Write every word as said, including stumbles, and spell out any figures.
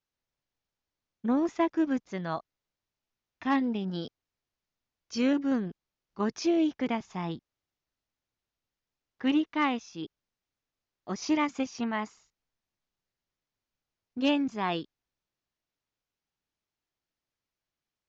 農作物の管理に十分ご注意ください。繰り返しお知らせします。現在